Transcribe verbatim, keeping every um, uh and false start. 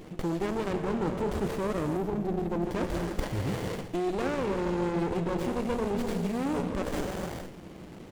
Ton dernier album, Contreforts, en novembre deux mille vingt-quatre. Mm-hmm. Et là, euh, et ben, tu reviens dans le studio.